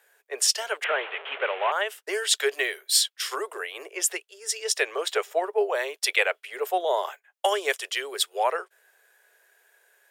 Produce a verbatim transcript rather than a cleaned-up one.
Instead of trying to keep it alive, there's good news. TruGreen is the easiest and most affordable way to get a beautiful lawn. All you have to do is water,